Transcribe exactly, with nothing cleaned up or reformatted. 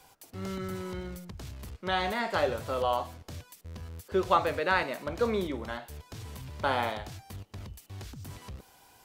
อืมนายแน่ใจเหรอเซอร์ล็อกคือความเป็นไปได้เนี่ยมันก็มีอยู่นะแต่